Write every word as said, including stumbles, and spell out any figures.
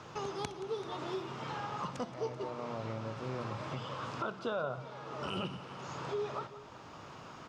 अच्छा